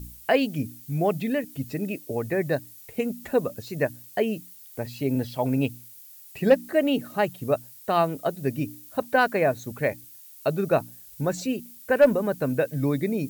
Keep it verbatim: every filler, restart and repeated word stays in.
ꯑꯩꯒꯤ ꯃꯣꯗ꯭ꯌꯨꯂꯔ ꯀꯤꯆꯟꯒꯤ ꯑꯣꯔꯗꯔꯗ ꯊꯦꯡꯊꯕ ꯑꯁꯤꯗ ꯑꯩ ꯇꯁꯦꯡꯅ ꯁꯥꯎꯅꯤꯡꯉꯤ꯫ ꯊꯤꯜꯂꯛꯀꯅꯤ ꯍꯥꯏꯈꯤꯕ ꯇꯥꯡ ꯑꯗꯨꯗꯒꯤ ꯍꯞꯇꯥ ꯀꯌꯥ ꯁꯨꯈ꯭ꯔꯦ, ꯑꯗꯨꯒ ꯃꯁꯤ ꯀꯔꯝꯕ ꯃꯇꯝꯗ ꯂꯣꯏꯒꯅꯤ